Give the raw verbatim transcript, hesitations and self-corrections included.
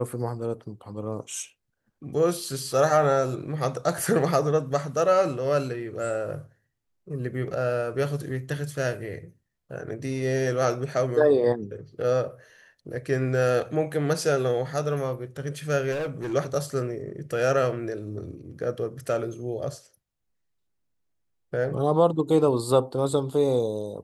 في محاضرات ما بتحضرهاش؟ بص الصراحة أنا المحاضر أكتر محاضرات بحضرها اللي هو اللي بيبقى اللي بيبقى بياخد بيتاخد فيها غير، يعني دي الواحد بيحاول ما زي يعني. يحضرهاش. اه. لكن آه، ممكن مثلا لو محاضرة ما بيتاخدش فيها غياب الواحد أصلا يطيرها من الجدول بتاع الأسبوع أصلا. فاهم؟ انا برضو كده بالظبط، مثلا في